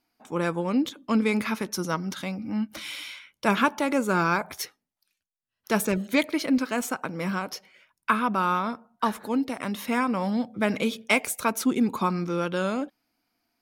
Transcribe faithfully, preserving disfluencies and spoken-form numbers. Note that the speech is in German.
wo der wohnt, und wir einen Kaffee zusammen trinken, da hat der gesagt, dass er wirklich Interesse an mir hat, aber aufgrund der Entfernung, wenn ich extra zu ihm kommen würde,